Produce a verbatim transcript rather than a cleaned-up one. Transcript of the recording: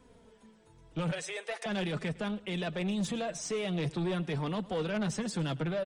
Los residentes canarios que están en la península, sean estudiantes o no, podrán hacerse una prueba